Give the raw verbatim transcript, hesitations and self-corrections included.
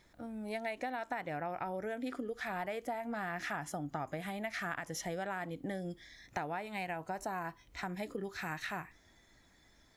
ยังไงก็แล้วแต่เดี๋ยวเราเอาเรื่องที่คุณลูกค้าได้แจ้งมาค่ะส่งต่อไปให้นะคะอาจจะใช้เวลานิดนึงแต่ว่ายังไงเราก็จะทำให้คุณลูกค้าค่ะ